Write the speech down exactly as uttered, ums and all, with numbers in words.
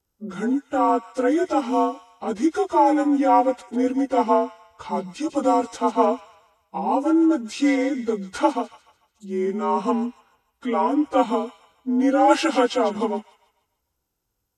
घण्टात्रयतः अधिककालं यावत् निर्मितः खाद्यपदार्थः आवन्मध्ये दग्धः, येनाहं क्लान्तः निराशः च अभवम्।